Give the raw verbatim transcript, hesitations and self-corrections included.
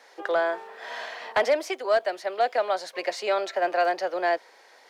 Clar. Ens hem situat, em sembla que amb les explicacions que d'entrada ens ha donat